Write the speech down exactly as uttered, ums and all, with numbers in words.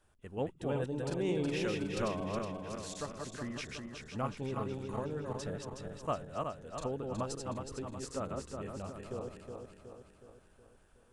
It won't do anything to me, shouted John, struck the creature, knocking it on the corner of the tent, but told it must be completely stunned, if not killed.